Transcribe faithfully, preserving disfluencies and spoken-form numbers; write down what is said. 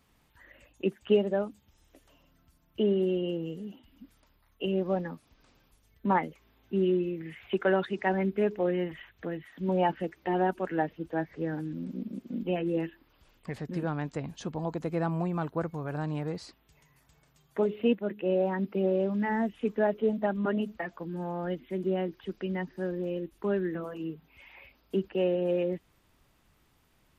izquierdo y, y bueno, mal. Y psicológicamente pues pues muy afectada por la situación de ayer. Efectivamente. Mm. Supongo que te queda muy mal cuerpo, ¿verdad, Nieves? Pues sí, porque ante una situación tan bonita como es el día del chupinazo del pueblo y, y que